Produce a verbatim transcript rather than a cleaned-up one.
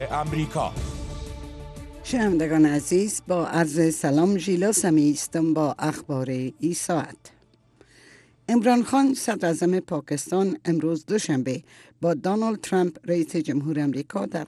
امریکا. شنوندگان عزیز، با عرض سلام ژیلا سمیع هستم با اخبار این ساعت. عمران خان صدراعظم پاکستان امروز دوشنبه با دونالد ترامپ رئیس جمهور امریکا در